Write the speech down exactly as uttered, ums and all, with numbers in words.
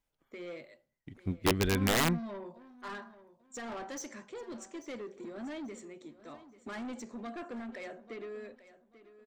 で、You can give it a name? あ、じゃあ私家計簿つけてるって言わないんですね、きっと。毎日細かくなんかやってる